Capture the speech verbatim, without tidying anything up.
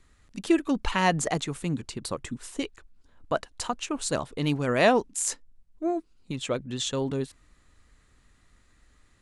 The cuticle pads at your fingertips are too thick, but touch yourself anywhere else. Well, he shrugged his shoulders.